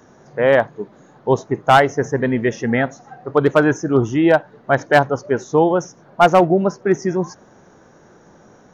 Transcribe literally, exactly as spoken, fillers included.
certo? Hospitais recebendo investimentos para poder fazer cirurgia mais perto das pessoas, mas algumas precisam